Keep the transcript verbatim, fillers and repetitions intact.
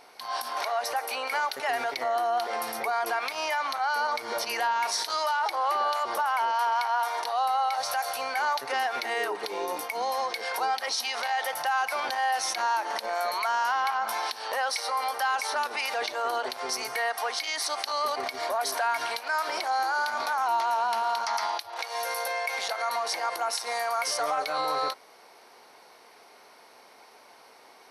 Mostra que não quer meu toque. Quando a minha mão tira a sua roupa. Mostra que não quer meu corpo. Quando estiver deitado nessa cama. Eu sumo da sua vida, eu juro. Se depois disso tudo mostra que não me ama. Joga a mãozinha pra cima, Salvador.